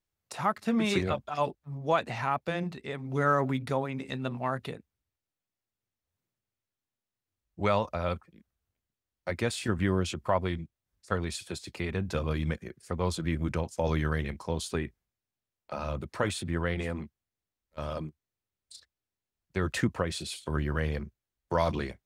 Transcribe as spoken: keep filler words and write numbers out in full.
Talk to Good for me you. about what happened and where are we going in the market? Well, uh, I guess your viewers are probably fairly sophisticated, although you may, for those of you who don't follow uranium closely, uh, the price of uranium, um, there are two prices for uranium broadly.